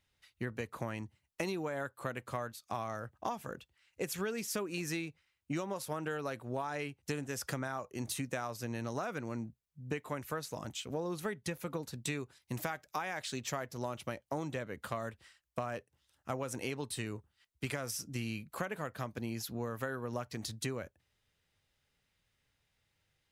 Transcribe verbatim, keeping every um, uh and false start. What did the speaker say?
your Bitcoin anywhere credit cards are offered. It's really so easy. You almost wonder, like, why didn't this come out in two thousand eleven when Bitcoin first launched? Well, it was very difficult to do. In fact, I actually tried to launch my own debit card, but I wasn't able to because the credit card companies were very reluctant to do it.